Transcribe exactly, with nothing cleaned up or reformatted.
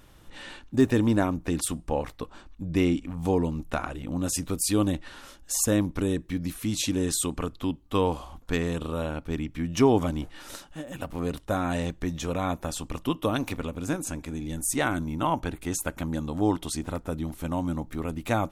Determinante il supporto dei volontari, una situazione sempre più difficile soprattutto per, per i più giovani. Eh, la povertà è peggiorata soprattutto anche per la presenza anche degli anziani, no? Perché sta cambiando volto, si tratta di un fenomeno più radicato.